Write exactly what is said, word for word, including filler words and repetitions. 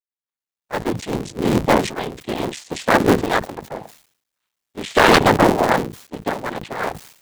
It seems to me there's my chance to start moving out of the pool. You started number one, you don't want to try.